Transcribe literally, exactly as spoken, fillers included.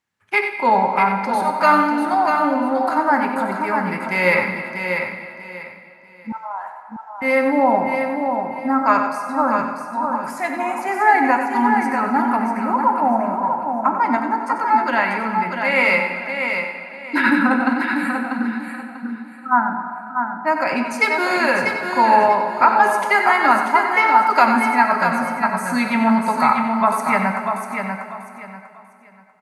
結構、あの、図書館の本をかなり借りて読んでてで、もう、なんか、すごい、もう、くせ年生ぐらいだったと思うんですけど、なんかもう読む本、あんまりなくなっちゃったなぐらい読んでてはい。なんか一部、こう、あんま好きじゃないのは、探偵物とかあんま好きなかったんですよ。なんか推理物とかは好きじゃなく